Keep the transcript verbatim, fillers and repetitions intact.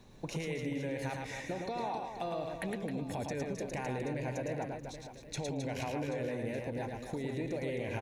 โอเคดีเลยครับแล้วก็เอออันนี้ผมขอเจอผู้จัดการเลยได้ไหมครับจะได้แบบชมกับเขาเลยอะไรอย่างเงี้ยผมอยากคุยด้วยตัวเองครับ